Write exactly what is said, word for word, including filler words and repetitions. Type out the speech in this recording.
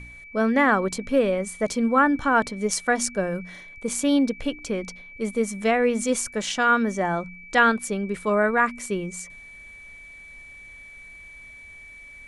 Well, now it appears that in one part of this fresco, the scene depicted is this very Ziska Charmazel dancing before Araxes.